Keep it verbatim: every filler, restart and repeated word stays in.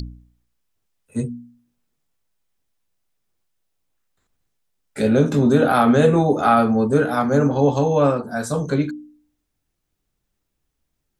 إيه؟ كلمت مدير اعماله ع- مدير اعماله، ما هو هو عصام كاريكا.